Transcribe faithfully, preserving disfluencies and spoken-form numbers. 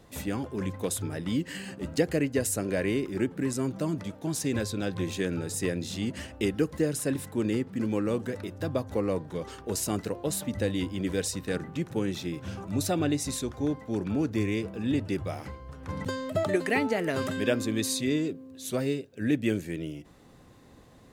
Olicos Mali, Diakaridja Sangaré, représentant du Conseil national des jeunes C N J, et Dr Salif Kone, pneumologue et tabacologue au centre hospitalier universitaire du Point G. Moussa Malé Sissoko pour modérer les débats. Le grand dialogue. Mesdames et messieurs, soyez les bienvenus.